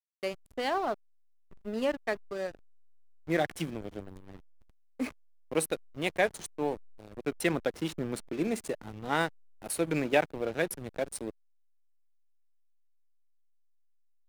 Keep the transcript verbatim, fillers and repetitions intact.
Да и в целом мир как бы... Мир активного доминанта. Просто мне кажется, что вот эта тема токсичной маскулинности, она особенно ярко выражается, мне кажется, вот